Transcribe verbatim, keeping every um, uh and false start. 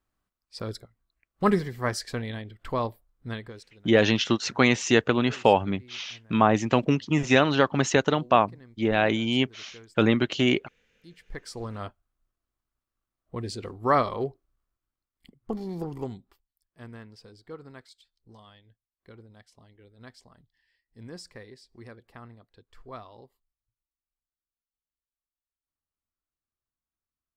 So it's going one, two, three, four, five, six, seven, eight, nine, twelve, and then it goes to the next. E a gente tudo se conhecia pelo uniforme. Mas então com quinze anos já comecei a trampar. E aí eu lembro que each pixel in a what is it, a row, and then says go to the next line, go to the next line, go to the next line. In this case, we have it counting up to twelve.